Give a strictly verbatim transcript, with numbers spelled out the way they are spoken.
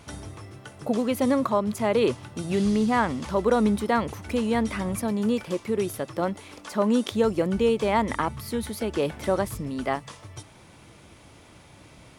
고국에서는 검찰이 윤미향 더불어민주당 국회의원 당선인이 대표로 있었던 정의기억연대에 대한 압수수색에 들어갔습니다.